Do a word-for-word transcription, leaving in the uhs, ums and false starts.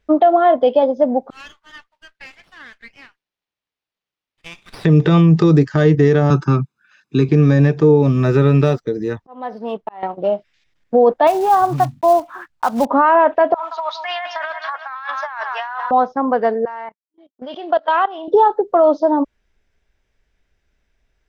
Symptom आ रहे थे क्या, जैसे बुखार वुखार आपको क्या पहले से आ रहा था क्या? सिम्टम तो दिखाई दे रहा था, लेकिन मैंने तो नजरअंदाज कर दिया। समझ नहीं पाए होंगे, होता ही है हम हम्म। सबको। अब बुखार आता है तो हम सोचते हैं चलो थकान से आ गया, मौसम बदल रहा है। लेकिन बता रही थी आपकी पड़ोसन हम